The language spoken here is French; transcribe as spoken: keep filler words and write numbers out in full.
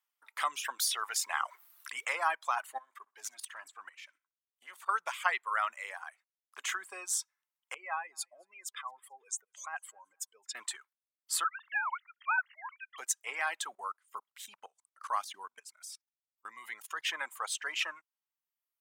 comes from ServiceNow, the A I platform for business transformation. You've heard the hype around A I. The truth is, A I is only as powerful as the platform it's built into. ServiceNow is the platform that puts A I to work for people across your business, removing friction and frustration,